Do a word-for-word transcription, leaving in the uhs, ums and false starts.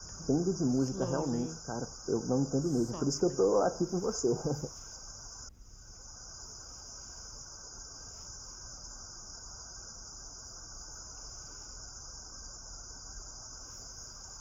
Entendo de música Foi. realmente, cara. Eu não entendo mesmo. Por isso que eu tô aqui com você.